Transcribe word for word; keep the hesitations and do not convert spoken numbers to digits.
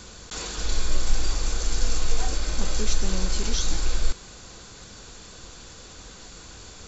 А ты что, не материшься?